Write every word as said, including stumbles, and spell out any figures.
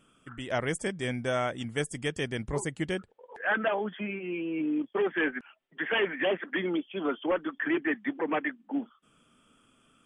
be arrested and uh, investigated and prosecuted? Under which process, besides just being mischievous, want to create a diplomatic goof.